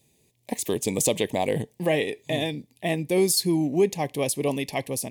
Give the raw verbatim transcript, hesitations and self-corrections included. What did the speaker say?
experts in the subject matter. Right. Mm-hmm. And and those who would talk to us would only talk to us on